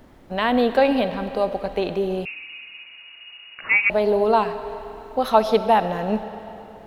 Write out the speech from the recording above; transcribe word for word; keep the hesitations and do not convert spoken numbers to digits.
หน้านี้ก็ยังเห็นทำตัวปกติดีไปรู้ล่ะว่าเขาคิดแบบนั้น